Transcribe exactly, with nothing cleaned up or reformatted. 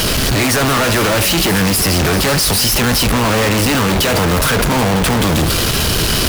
L'examen radiographique et l'anesthésie locale sont systématiquement réalisés dans le cadre d'un traitement en tour de dos.